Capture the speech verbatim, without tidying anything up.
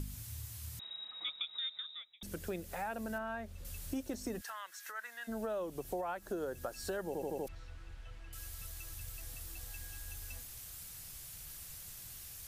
Between Adam and I, he could see the Tom strutting in the road before I could by several.